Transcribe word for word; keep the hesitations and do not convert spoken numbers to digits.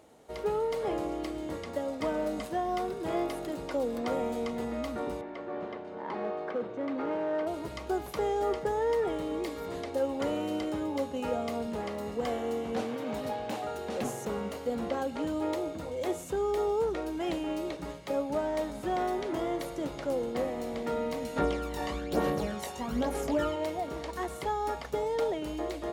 The was a mystical wind. I couldn't help but feel believe that we will be on our way. There's something about you, it soothed me. There was a mystical wind. The first time I swear I saw clearly